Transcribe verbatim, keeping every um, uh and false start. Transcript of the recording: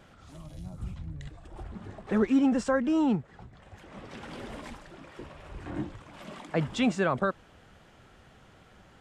No, they're not eating it. They were eating the sardine. I jinxed it on purpose.